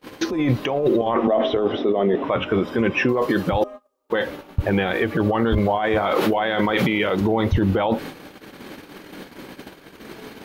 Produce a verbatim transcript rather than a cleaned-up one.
Basically, you don't want rough surfaces on your clutch because it's going to chew up your belt quick. And uh, if you're wondering why uh, why I might be uh, going through belt